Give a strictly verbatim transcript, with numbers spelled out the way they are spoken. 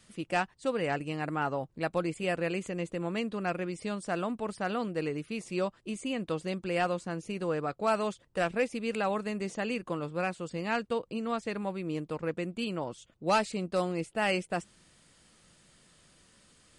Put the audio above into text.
sobre alguien armado. La policía realiza en este momento una revisión salón por salón del edificio y cientos de empleados han sido evacuados tras recibir la orden de salir con los brazos en alto y no hacer movimientos repentinos. Washington está esta